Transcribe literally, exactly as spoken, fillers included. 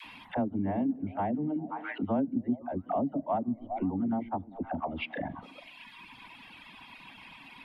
personellen Entscheidungen sollten sich als außerordentlich gelungener Schachzug herausstellen.